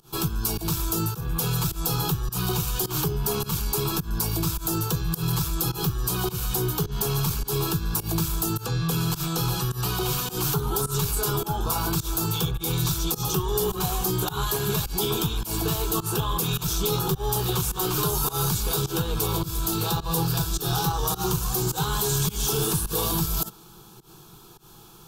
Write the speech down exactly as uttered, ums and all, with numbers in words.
Chcę całować i pieścić czule, tak jak nic tego zrobić nie umiem. Smakować każdego kawałka ciała, dać ci wszystko.